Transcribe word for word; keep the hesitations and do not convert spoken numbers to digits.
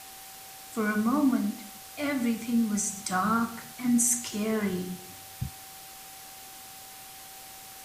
For a moment, everything was dark and scary.